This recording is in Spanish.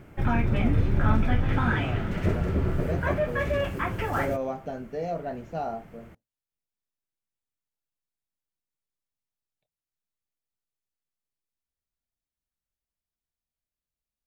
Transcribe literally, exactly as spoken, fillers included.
Pero bastante organizadas, pues.